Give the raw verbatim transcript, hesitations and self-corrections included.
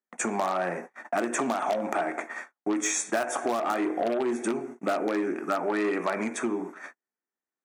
to my add it to my home pack, which that's what I always do. That way, that way, if I need to